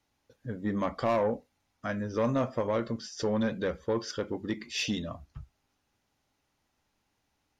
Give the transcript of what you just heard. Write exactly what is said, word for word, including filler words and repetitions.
wie Macau eine Sonderverwaltungszone der Volksrepublik China.